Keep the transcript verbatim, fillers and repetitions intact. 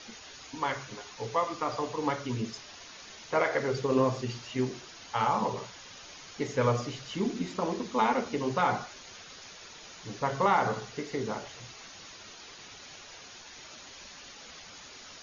máquina, ou qual a habilitação para o maquinista? Será que a pessoa não assistiu a aula? Porque se ela assistiu, isso está muito claro aqui, não está? Não está claro? O que vocês acham?